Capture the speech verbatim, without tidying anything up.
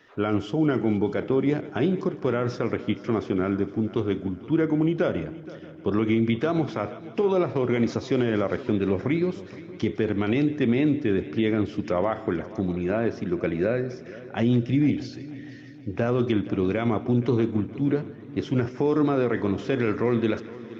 lanzó una convocatoria a incorporarse al Registro Nacional de Puntos de Cultura Comunitaria, por lo que invitamos a todas las organizaciones de la región de Los Ríos que permanentemente despliegan su trabajo en las comunidades y localidades a inscribirse, dado que el programa Puntos de Cultura es una forma de reconocer el rol de las